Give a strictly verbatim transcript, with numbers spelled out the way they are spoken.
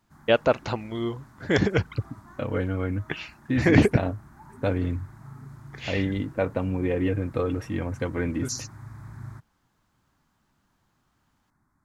Ya tartamudo. Ah, bueno, bueno. Sí, sí, está, está bien. Ahí tartamudearías en todos los idiomas que aprendiste. Pues,